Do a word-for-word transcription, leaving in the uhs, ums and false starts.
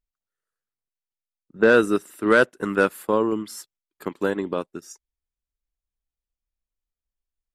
There's a thread in their forums complaining about this.